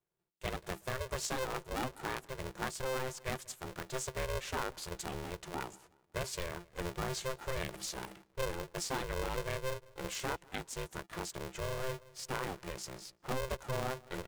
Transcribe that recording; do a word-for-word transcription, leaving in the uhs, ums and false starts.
Get up to thirty percent off well-crafted and personalized gifts from participating shops until May twelfth. This year, embrace your creative side. You know, beside your lawn baby, and shop Etsy for custom jewelry, style pieces, home decor, and